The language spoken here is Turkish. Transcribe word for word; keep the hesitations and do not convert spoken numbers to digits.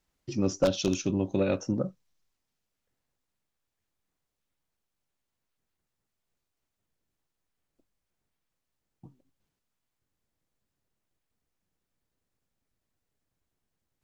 Peki nasıl ders çalışıyordun okul hayatında?